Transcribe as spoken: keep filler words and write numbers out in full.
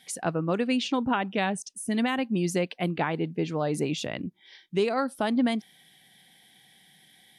of a motivational podcast, cinematic music, and guided visualization. They are fundamental